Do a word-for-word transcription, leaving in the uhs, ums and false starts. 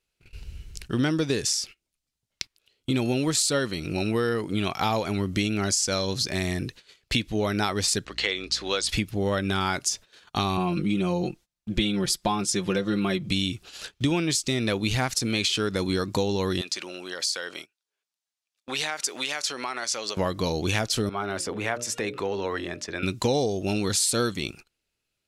remember this. You know, when we're serving, when we're, you know, out and we're being ourselves and people are not reciprocating to us, people are not, um, you know, being responsive, whatever it might be, do understand that we have to make sure that we are goal oriented when we are serving. We have to we have to remind ourselves of our goal. We have to remind ourselves, we have to stay goal oriented. And the goal when we're serving